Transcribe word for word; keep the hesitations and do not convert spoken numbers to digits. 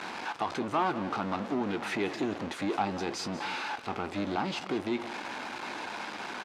Auch den Wagen kann man ohne Pferd irgendwie einsetzen, aber wie leicht bewegt